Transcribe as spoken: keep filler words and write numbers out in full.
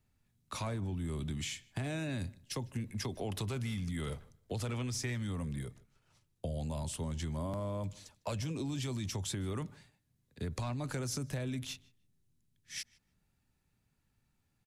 Kayboluyor demiş. He, çok çok ortada değil diyor. O tarafını sevmiyorum diyor. Ondan sonracığıma Acun Ilıcalı'yı çok seviyorum. E, parmak arası terlik